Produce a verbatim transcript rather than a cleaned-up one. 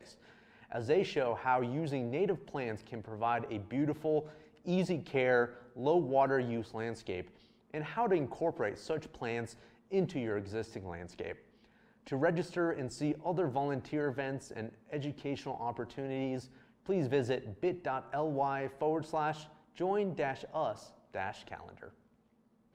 as they show how using native plants can provide a beautiful, easy care, low water use landscape, and how to incorporate such plants into your existing landscape. To register and see other volunteer events and educational opportunities, please visit bit.ly forward slash join dash us dash calendar.